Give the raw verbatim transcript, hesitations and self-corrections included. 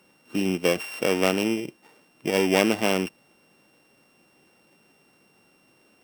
You thus are running while one hand